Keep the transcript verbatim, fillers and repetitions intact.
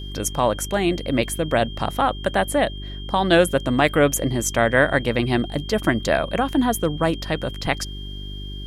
As Paul explained, it makes the bread puff up, but that's it. Paul knows that the microbes in his starter are giving him a different dough. It often has the right type of texture.